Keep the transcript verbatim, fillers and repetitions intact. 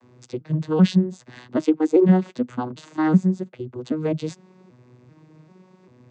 contortions, but it was enough to prompt thousands of people to register.